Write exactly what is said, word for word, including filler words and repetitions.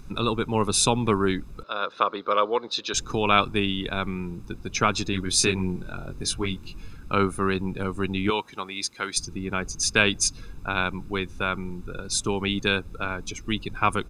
a little bit more of a somber route, uh, Fabi, but I wanted to just call out the um, the, the tragedy we've seen uh, this week over in over in New York and on the east coast of the United States, um, with um, the Storm Ida uh, just wreaking havoc